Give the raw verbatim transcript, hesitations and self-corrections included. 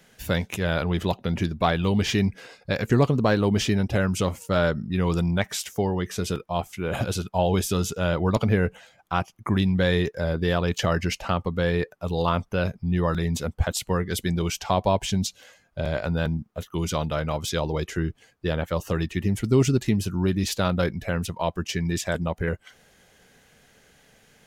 think, uh, and we've looked into the buy low machine. Uh, if you're looking at the buy low machine in terms of um, you know the next four weeks, as it often as it always does, uh, we're looking here at Green Bay, uh, the L A Chargers, Tampa Bay, Atlanta, New Orleans, and Pittsburgh has been those top options. Uh, and then it goes on down, obviously, all the way through the N F L thirty-two teams. But those are the teams that really stand out in terms of opportunities heading up here.